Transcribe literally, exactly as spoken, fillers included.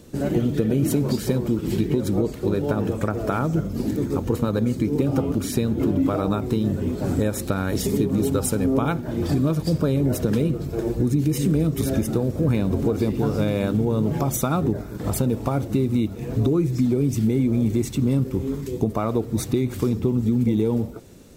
como também cem por cento de todo o esgoto coletado tratado. Aproximadamente oitenta por cento do Paraná tem esta, esse serviço da Sanepar, e nós acompanhamos também os investimentos que estão ocorrendo. Por exemplo, é, no ano passado, a Sanepar teve dois bilhões e meio em investimento, comparado ao custeio que foi em torno de um bilhão